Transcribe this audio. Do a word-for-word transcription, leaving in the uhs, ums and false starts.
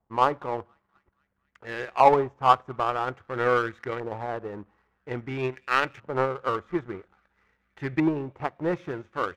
Michael uh, always talks about entrepreneurs going ahead and, and being entrepreneur, or excuse me, to being technicians first.